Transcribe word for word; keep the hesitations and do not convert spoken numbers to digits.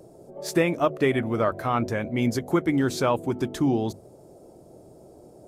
Staying updated with our content means equipping yourself with the tools